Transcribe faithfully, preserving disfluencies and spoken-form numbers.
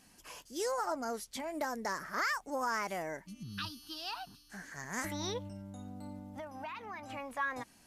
You almost turned on the hot water. I did? Uh-huh. See? The red one turns on the